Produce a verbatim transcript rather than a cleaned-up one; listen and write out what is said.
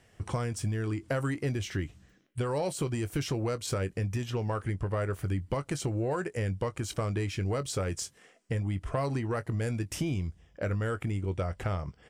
Clients in nearly every industry. They're also the official website and digital marketing provider for the Butkus Award and Butkus Foundation websites, and we proudly recommend the team at American Eagle dot com.